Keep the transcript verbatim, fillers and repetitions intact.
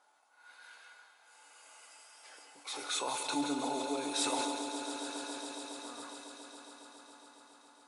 Looks like soft tools in the hallway, so